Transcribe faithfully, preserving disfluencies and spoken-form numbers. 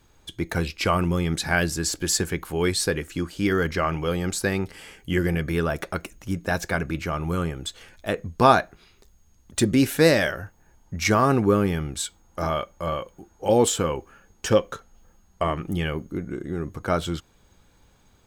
because John Williams has this specific voice that if you hear a John Williams thing, you're going to be like, okay, that's got to be John Williams. But to be fair, John Williams uh, uh, also took, um, you know, you know, Picasso's